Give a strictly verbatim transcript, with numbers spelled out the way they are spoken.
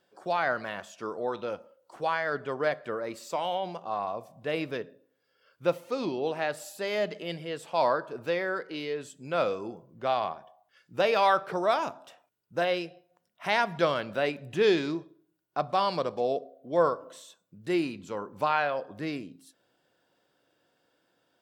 choir master or the choir director, a psalm of David. The fool has said in his heart, there is no God. They are corrupt. They have done, they do abominable works, deeds, or vile deeds.